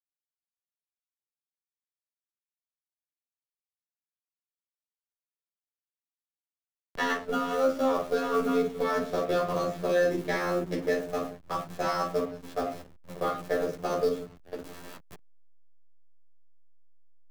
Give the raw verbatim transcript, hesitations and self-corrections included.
Non lo so, però noi qua abbiamo la storia di Canti che è stato ammazzato, qua che era stato